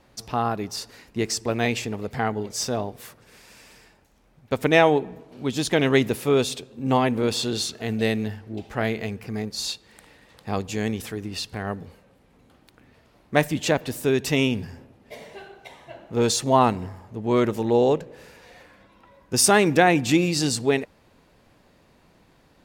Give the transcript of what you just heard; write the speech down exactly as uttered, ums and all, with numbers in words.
part, it's the explanation of the parable itself. But for now, we're just going to read the first nine verses and then we'll pray and commence our journey through this parable. Matthew chapter thirteen, verse one, the word of the Lord. The same day Jesus went